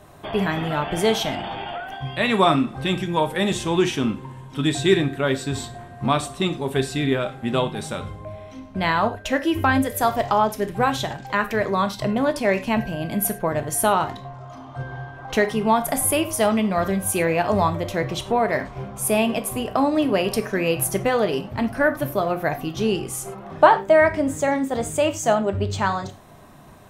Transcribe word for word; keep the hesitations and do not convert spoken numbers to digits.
behind the opposition. Anyone thinking of any solution to the Syrian crisis must think of a Syria without Assad. Now, Turkey finds itself at odds with Russia after it launched a military campaign in support of Assad. Turkey wants a safe zone in northern Syria along the Turkish border, saying it's the only way to create stability and curb the flow of refugees. But there are concerns that a safe zone would be challenged